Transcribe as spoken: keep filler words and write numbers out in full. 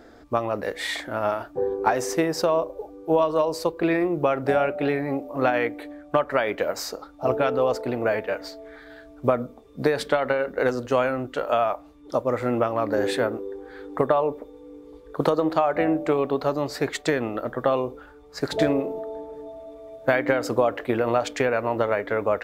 Bangladesh. Uh, I C so was also killing, but they are killing like not writers. Al-Qaeda was killing writers, but they started as a joint uh, operation in Bangladesh, and total twenty thirteen to two thousand sixteen, a total sixteen writers got killed, and last year another writer got